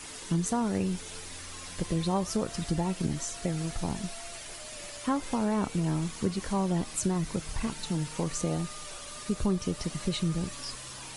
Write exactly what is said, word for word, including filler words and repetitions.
I'm sorry, but there's all sorts of tobacconists, Pharaoh replied. How far out, now, would you call that smack with the patch on the foresail? He pointed to the fishing boats.